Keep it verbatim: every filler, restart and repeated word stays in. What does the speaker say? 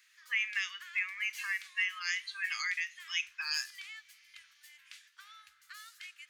claim that was the only time they lied to an artist like that.